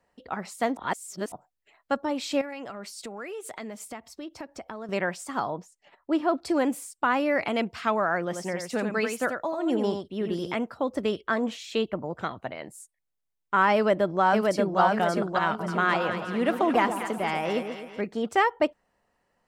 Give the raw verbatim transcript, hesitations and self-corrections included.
our sense of, but by sharing our stories and the steps we took to elevate ourselves, we hope to inspire and empower our listeners, listeners to, to embrace, embrace their, their own unique beauty, beauty and cultivate unshakable confidence. I would love I would to love welcome to welcome uh, my beautiful guest today, Brigitte.